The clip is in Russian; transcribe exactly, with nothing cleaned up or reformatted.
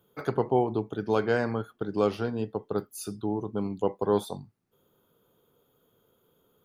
По поводу предлагаемых предложений по процедурным вопросам.